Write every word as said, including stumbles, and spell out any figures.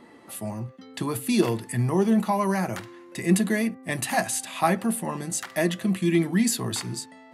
form to a field in northern Colorado to integrate and test high-performance edge computing resources